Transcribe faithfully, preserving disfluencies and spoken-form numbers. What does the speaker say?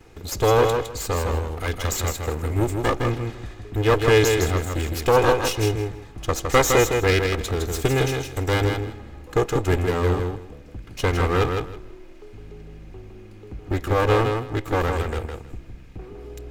installed, so I just have the remove button. In your case you have the install option, just press it, wait until it's finished, and then go to Window, General, Recorder, Recorder window.